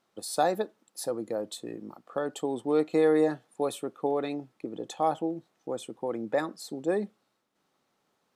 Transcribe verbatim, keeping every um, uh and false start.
to save it. So we go to my Pro Tools work area, voice recording, give it a title, voice recording bounce will do.